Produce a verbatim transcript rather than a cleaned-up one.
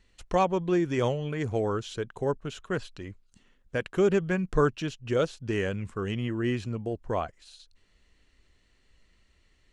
It's probably the only horse at Corpus Christi that could have been purchased just then for any reasonable price.